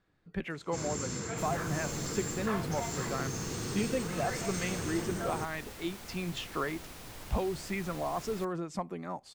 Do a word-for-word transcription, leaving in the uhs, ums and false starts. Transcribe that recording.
pitchers go more than five and a half to six innings most of the time. Do you think that's the main reason behind eighteen straight postseason losses, or is it something else?